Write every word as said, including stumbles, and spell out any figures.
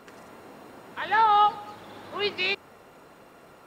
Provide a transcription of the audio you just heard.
Hello? Who is it?